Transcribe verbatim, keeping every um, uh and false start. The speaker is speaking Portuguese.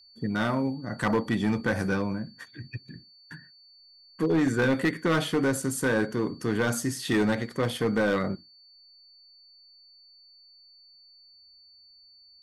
Final, acaba pedindo perdão, né? Pois é, o que que tu achou dessa série? Tu, tu já assistiu, né? O que que tu achou dela?